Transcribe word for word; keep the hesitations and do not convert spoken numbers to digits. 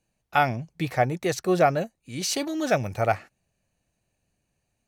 आं बिखानि टेस्टखौ जानो इसेबो मोजां मोनथारा।